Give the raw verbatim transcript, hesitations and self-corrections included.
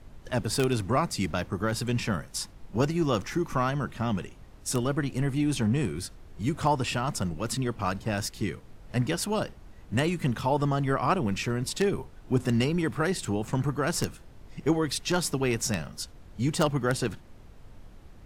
Episode is brought to you by Progressive Insurance. Whether you love true crime or comedy, celebrity interviews or news, you call the shots on what's in your podcast queue. And guess what? Now you can call them on your auto insurance too, with the Name Your Price tool from Progressive. It works just the way it sounds. You tell Progressive,